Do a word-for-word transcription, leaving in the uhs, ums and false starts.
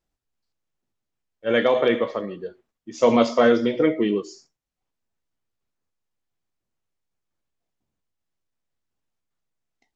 É legal para ir com a família. E são umas praias bem tranquilas.